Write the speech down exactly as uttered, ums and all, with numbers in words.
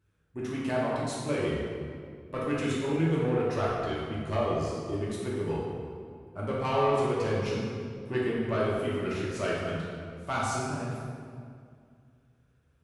which we cannot explain, but which is only the more attractive because inexplicable. And the powers of attention, quickened by the feverish excitement, fasten and